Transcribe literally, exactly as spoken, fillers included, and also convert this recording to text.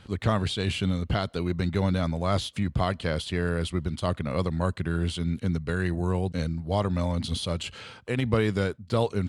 the conversation and the path that we've been going down the last few podcasts here as we've been talking to other marketers in, in the berry world and watermelons and such. Anybody that dealt in